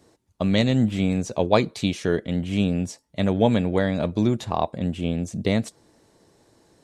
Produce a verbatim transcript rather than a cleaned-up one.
A man in jeans, a white t-shirt and jeans, and a woman wearing a blue top and jeans dance